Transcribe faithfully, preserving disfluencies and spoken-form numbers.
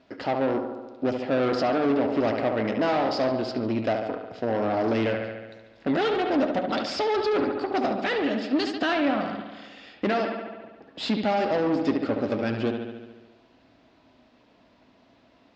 cover with her, so I don't really don't feel like covering it now, so I'm just going to leave that for, for uh, later. I'm really going to put my soldier and cook with a vengeance from this day on. You know, she probably always did cook with a vengeance.